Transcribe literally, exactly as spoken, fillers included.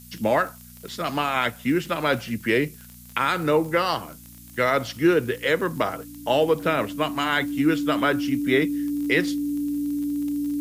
smart. That's not my I Q. It's not my G P A. I know God. God's good to everybody all the time. It's not my I Q. It's not my G P A. It's